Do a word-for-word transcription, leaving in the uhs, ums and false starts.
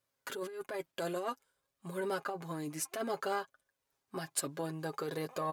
Microwave पेट्टलो म्हूण म्हाका भंय दिसता म्हाका. मात्सो बंद कर रे तो.